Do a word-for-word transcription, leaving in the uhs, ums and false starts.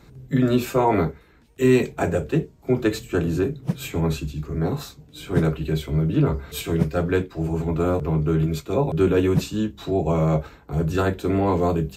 uniforme et adapté, contextualisé sur un site e-commerce, sur une application mobile, sur une tablette pour vos vendeurs dans de l'in-store, de l'IoT pour euh, directement avoir des petits